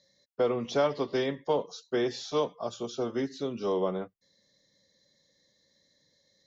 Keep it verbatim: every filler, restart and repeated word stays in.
Per un certo tempo, spesso, a suo servizio un giovane.